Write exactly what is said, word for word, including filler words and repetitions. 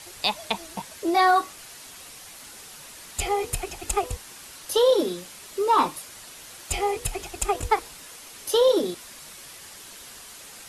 Nope. T. Net. T.